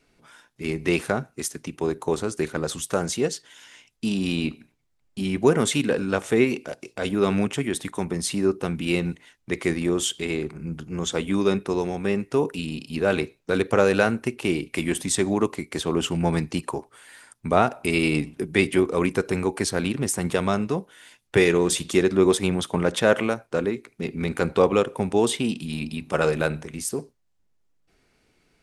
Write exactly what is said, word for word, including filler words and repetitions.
eh, deja este tipo de cosas, deja las sustancias y, y bueno, sí, la, la fe a- ayuda mucho. Yo estoy convencido también de que Dios eh, n- nos ayuda en todo momento y, y dale, dale para adelante que, que yo estoy seguro que, que solo es un momentico. Va, eh, ve, yo ahorita tengo que salir, me están llamando, pero si quieres luego seguimos con la charla, dale, me, me encantó hablar con vos y, y y para adelante, ¿listo?